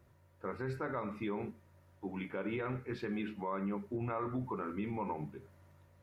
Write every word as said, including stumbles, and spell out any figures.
Tras esta canción, publicarían ese mismo año un álbum con el mismo nombre.